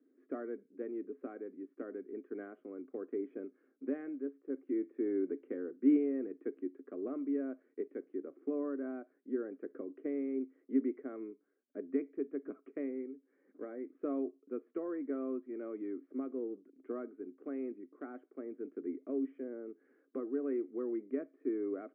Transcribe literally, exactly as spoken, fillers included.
started, then you decided you started international importation. Then this took you to the Caribbean, it took you to Colombia, it took you to Florida, you're into cocaine, you become addicted to cocaine, right? So the story goes, you know, you smuggled drugs in planes, you crashed planes into the ocean, but really where we get to after